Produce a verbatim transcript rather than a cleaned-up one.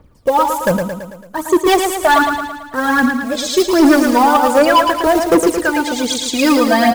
possam a se testar, a vestir coisas novas. Aí eu estou falando especificamente de estilo, né?